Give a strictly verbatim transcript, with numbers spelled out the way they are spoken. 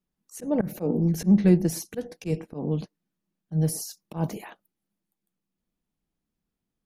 Similar folds include the split gatefold and the spadea.